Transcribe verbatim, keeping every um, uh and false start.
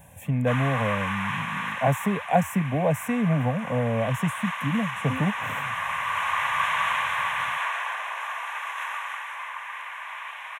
film d'amour euh, assez, assez beau, assez émouvant, euh, assez subtil surtout.